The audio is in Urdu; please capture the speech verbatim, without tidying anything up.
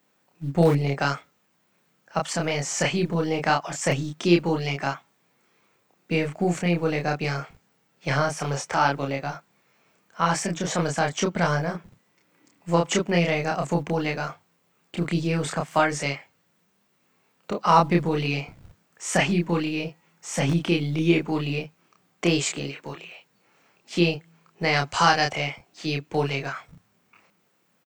بولنے کا، اب سمے صحیح بولنے کا اور صحیح کے بولنے کا۔ بیوقوف نہیں بولے گا اب یہاں یہاں سمجھدار بولے گا۔ آج تک جو سمجھدار چپ رہا نا، وہ اب چپ نہیں رہے گا، اب وہ بولے گا، کیونکہ یہ اس کا فرض ہے۔ تو آپ بھی بولیے، صحیح بولیے، صحیح کے لیے بولیے، دیش کے لیے بولیے۔ یہ نیا بھارت ہے، یہ بولے گا۔